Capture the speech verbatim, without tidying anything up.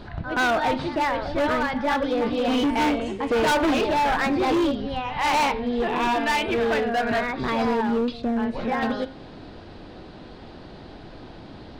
Oh, a show on W G X. A show on W G X. ninety point seven F M.